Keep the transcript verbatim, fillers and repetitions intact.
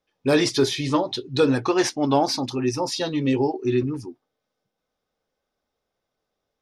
La liste suivante donne la correspondance entre les anciens numéros et les nouveaux.